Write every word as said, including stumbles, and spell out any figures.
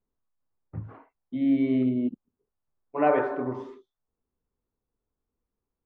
Y un avestruz.